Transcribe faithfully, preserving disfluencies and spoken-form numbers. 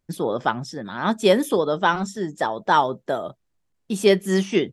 索的方式嘛，然后检索的方式找到的一些资讯，